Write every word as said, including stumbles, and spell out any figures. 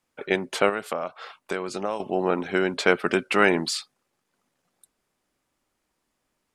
In Tarifa, there was an old woman who interpreted dreams.